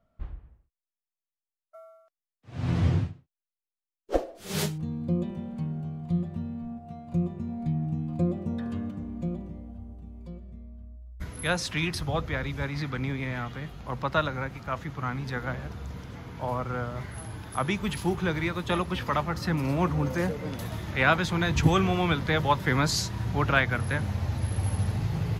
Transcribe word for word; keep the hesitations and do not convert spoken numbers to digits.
यार स्ट्रीट्स बहुत प्यारी प्यारी सी बनी हुई है यहाँ पे, और पता लग रहा है कि काफ़ी पुरानी जगह है। और अभी कुछ भूख लग रही है तो चलो कुछ फटाफट से मोमो ढूंढते हैं। यहाँ पे सुना है झोल मोमो मिलते हैं बहुत फेमस, वो ट्राई करते हैं।